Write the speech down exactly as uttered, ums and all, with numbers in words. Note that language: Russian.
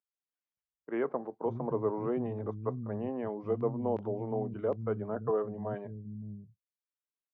При этом вопросам разоружения и нераспространения уже давно должно уделяться одинаковое внимание.